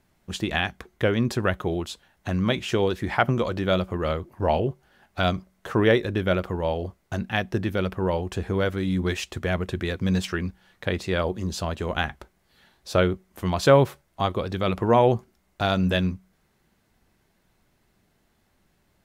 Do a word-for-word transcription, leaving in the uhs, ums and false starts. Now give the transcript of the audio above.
which is the app, go into records and make sure if you haven't got a developer ro role, um, create a developer role and add the developer role to whoever you wish to be able to be administering K T L inside your app. So for myself, I've got a developer role, and then